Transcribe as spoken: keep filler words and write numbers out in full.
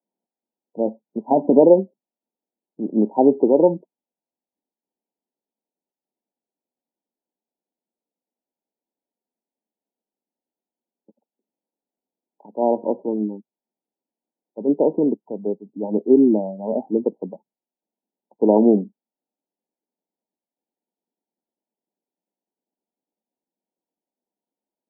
بس مش حابب تجرب؟ مش حابب تجرب؟ هتعرف اصلا. طب انت اصلا بت... بت- يعني ايه الروائح اللي انت بتحبها في العموم؟